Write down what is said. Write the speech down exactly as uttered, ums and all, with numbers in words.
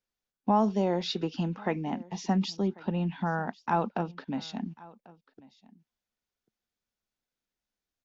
While there she became pregnant, essentially putting her out of commission.